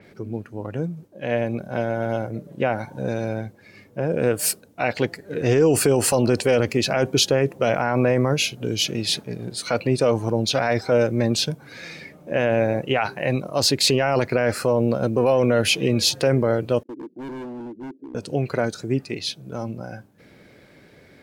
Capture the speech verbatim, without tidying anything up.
moet worden. En uh, ja, uh, uh, eigenlijk heel veel van dit werk is uitbesteed bij aannemers. Dus is, het gaat niet over onze eigen mensen. Uh, ja, en als ik signalen krijg van uh, bewoners in september dat het onkruidgebied is, dan... Uh,